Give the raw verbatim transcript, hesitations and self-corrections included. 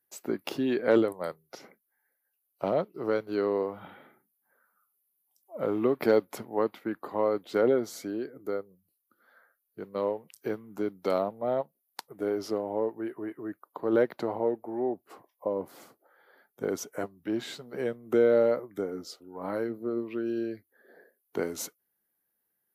It's the key element. Uh, when you uh, look at what we call jealousy, then, you know, in the Dharma, there is a whole, we, we, we collect a whole group of, there's ambition in there, there's rivalry, there's